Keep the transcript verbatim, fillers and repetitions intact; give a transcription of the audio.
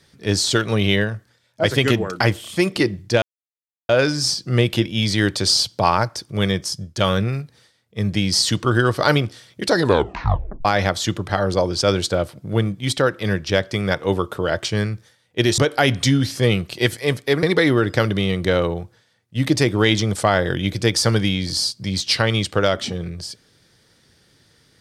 is certainly here. That's I think a good it, word. I think it does make it easier to spot when it's done in these superhero. I mean, you're talking about I have superpowers, all this other stuff. When you start interjecting that overcorrection, it is. But I do think if, if if anybody were to come to me and go, you could take Raging Fire, you could take some of these these Chinese productions,